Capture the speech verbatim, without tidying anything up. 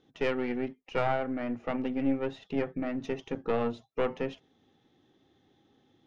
voluntary retirement from the University of Manchester caused protests